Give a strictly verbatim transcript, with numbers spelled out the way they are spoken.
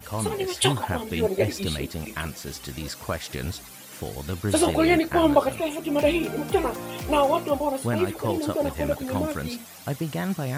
economists who have been estimating answers to these questions for the Brazilian Amazon. When I caught up with him at the conference, I began by